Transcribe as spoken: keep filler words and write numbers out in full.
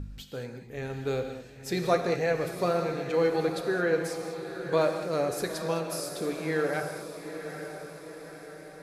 thing. And uh, it seems like they have a fun and enjoyable experience, but uh, six months to a year after